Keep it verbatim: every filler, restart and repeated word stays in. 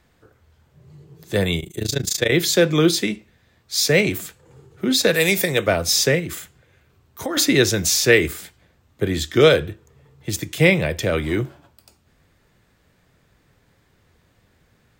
Then he isn't safe, said Lucy. Safe? Who said anything about safe? Of course he isn't safe, but he's good. He's the king, I tell you.